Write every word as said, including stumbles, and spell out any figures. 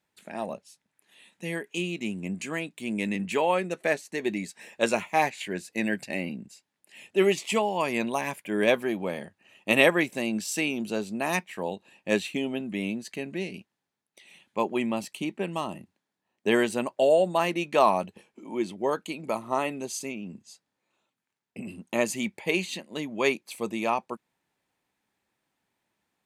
phallus. They are eating and drinking and enjoying the festivities as Ahasuerus entertains. There is joy and laughter everywhere, and everything seems as natural as human beings can be. But we must keep in mind, there is an almighty God who is working behind the scenes as he patiently waits for the opportunity